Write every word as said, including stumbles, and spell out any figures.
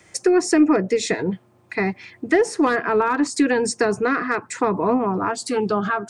Let's do a simple addition. Okay, this one a lot of students does not have trouble, or a lot of students don't have